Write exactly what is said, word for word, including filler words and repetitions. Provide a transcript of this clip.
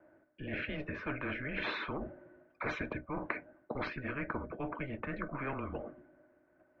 Les fils des soldats juifs sont, à cette époque, considérés comme propriété du gouvernement.